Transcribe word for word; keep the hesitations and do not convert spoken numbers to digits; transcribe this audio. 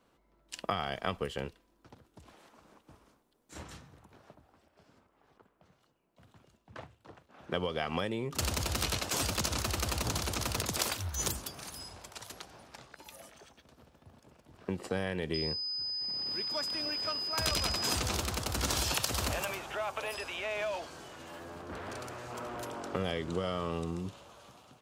Alright, I'm pushing. That boy got money. Insanity. Requesting recon flyover. Enemies dropping into the A O. Like, well.